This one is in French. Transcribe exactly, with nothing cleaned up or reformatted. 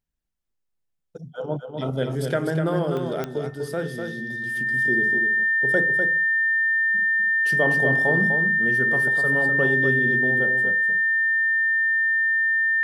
Vraiment pervers. Jusqu'à maintenant, euh, à cause de ça, j'ai j'ai des difficultés des fois. Au fait, tu vas me comprendre, mais je vais pas forcément employer les, les- les bons verbes, tu vois.